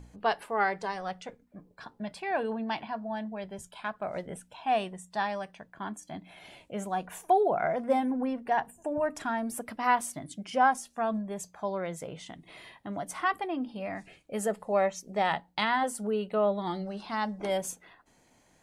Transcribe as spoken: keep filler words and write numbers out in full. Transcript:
But for our dielectric material, we might have one where this kappa or this K, this dielectric constant, is like four. Then we've got four times the capacitance just from this polarization. And what's happening here is, of course, that as we go along, we have this